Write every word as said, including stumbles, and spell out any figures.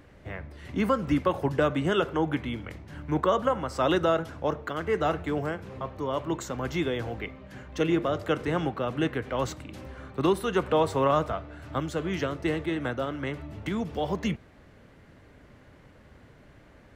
हैं। इवन दीपक हुड्डा भी हैं लखनऊ की टीम में। मुकाबला मसालेदार और कांटेदार क्यों है अब तो आप लोग समझ ही गए होंगे। चलिए बात करते हैं मुकाबले के टॉस की। तो दोस्तों जब टॉस हो रहा था हम सभी जानते हैं कि मैदान में ड्यू बहुत ही